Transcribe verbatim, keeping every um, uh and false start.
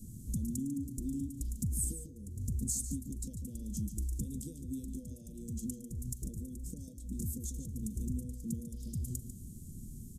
a new leap forward in speaker technology. And again, we at Doyle Audio Engineering are very proud to be the first company in North America